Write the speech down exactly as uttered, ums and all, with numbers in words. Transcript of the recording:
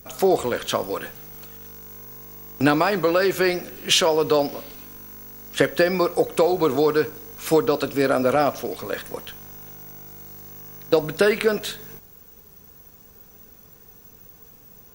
voorgelegd zal worden. Naar mijn beleving zal het dan september, oktober worden voordat het weer aan de Raad voorgelegd wordt. Dat betekent